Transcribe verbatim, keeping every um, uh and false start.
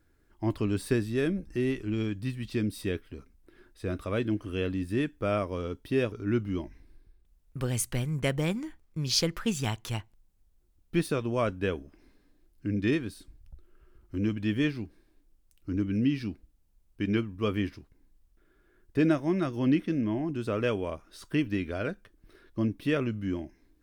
entre le seizième et le dix-huitième siècle. C'est un travail donc réalisé par euh, Pierre Lebuan. Brespen d'Aben, Michel Priziac. Pisserdoa deu. Un deves, un ub devejou, un ub mijou, un ub bloavejou. Tenaron agroniquement de Alewa, scribe des Galles, quand Pierre Lebuan.